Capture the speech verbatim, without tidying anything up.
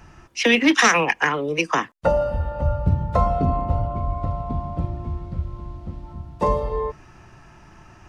ชีวิตที่พังอ่ะเอาอย่างนี้ดีกว่า